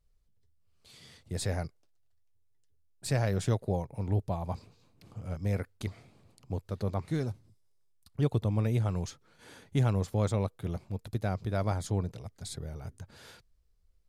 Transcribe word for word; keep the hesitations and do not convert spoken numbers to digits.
Ja sehän, sehän jos joku on, on lupaava ö, merkki, mutta tota, kyllä. Joku tuommoinen ihanuus, ihanuus voisi olla kyllä, mutta pitää, pitää vähän suunnitella tässä vielä, että